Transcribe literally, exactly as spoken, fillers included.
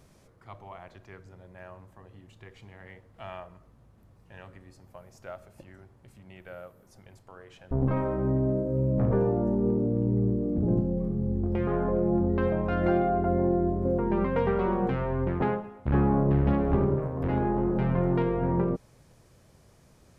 a couple adjectives and a noun from a huge dictionary, um, and it'll give you some funny stuff if you if you need uh, some inspiration.